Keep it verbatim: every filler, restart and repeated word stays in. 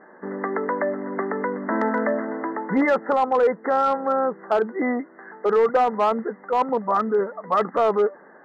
जी अस्सलाम वालेकुम सर जी, रोडा बंद, कम बंद, व्हाट्सएप